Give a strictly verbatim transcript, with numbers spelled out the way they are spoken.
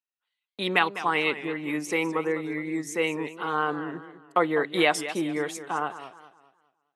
email client you're using, whether you're using um, or your E S P, your uh,